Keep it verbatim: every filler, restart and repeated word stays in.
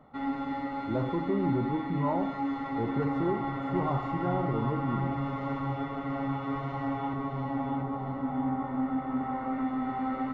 La photo ou le document est placé sur un cylindre mobile.